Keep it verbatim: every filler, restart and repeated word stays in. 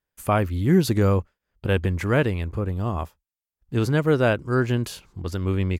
five years ago, but I'd been dreading and putting off. It was never that urgent, wasn't moving me